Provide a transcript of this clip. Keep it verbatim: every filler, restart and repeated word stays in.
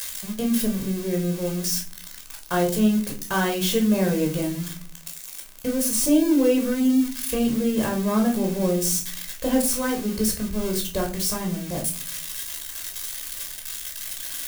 infinitely weary voice. I think I should marry again. It was the same wavering, faintly ironical voice that had slightly discomposed Doctor Simon that